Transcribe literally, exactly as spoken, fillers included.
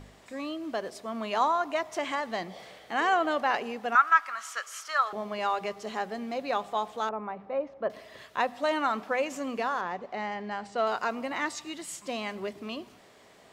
Dream, but it's when we all get to heaven. And I don't know about you, but I'm not going to sit still when we all get to heaven. Maybe I'll fall flat on my face, but I plan on praising God. And uh, so I'm going to ask you to stand with me.